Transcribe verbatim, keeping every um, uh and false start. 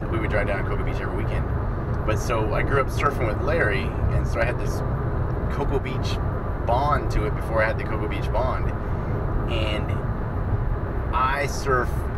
We would drive down to Cocoa Beach every weekend. But so I grew up surfing with Larry, and so I had this Cocoa Beach bond to it before I had the Cocoa Beach bond. And I surf